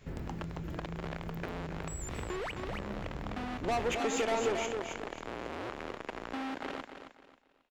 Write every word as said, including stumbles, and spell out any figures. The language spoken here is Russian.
Бабушка Сирануш.